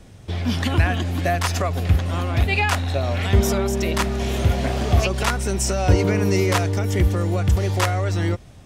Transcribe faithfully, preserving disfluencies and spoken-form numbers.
that, that's trouble. All right. There you go. So, I'm so Steve. So, Constance, uh, you've been in the uh, country for, what, twenty-four hours? Or you're